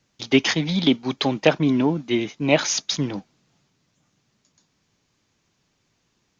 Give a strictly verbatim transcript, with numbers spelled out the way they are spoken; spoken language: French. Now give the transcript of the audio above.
Il décrivit les boutons terminaux des nerfs spinaux.